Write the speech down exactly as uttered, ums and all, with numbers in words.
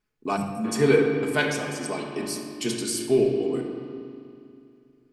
Like, until it affects us, it's like, it's just a sport, almost.